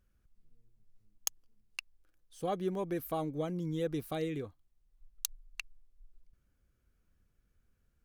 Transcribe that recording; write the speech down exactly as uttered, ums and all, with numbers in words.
Soabi mo be fangguan ningie be failio.